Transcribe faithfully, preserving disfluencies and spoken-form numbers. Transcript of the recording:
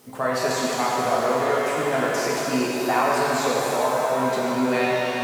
Crisis we talked about earlier, three hundred sixty-eight thousand so far according to the U N.